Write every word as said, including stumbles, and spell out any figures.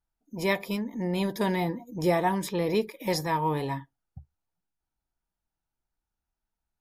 Jakin Newtonen jaraunslerik ez dagoela.